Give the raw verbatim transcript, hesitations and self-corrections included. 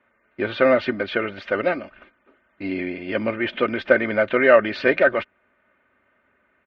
Y esas son las inversiones de este verano. Y, y hemos visto en esta eliminatoria a Orisei que ha costado